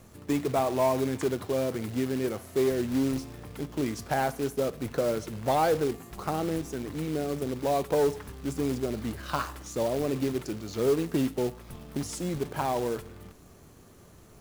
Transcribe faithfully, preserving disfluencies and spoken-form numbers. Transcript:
think about logging into the club and giving it a fair use, then please pass this up, because by the comments and the emails and the blog posts, this thing is going to be hot. So I want to give it to deserving people who see the power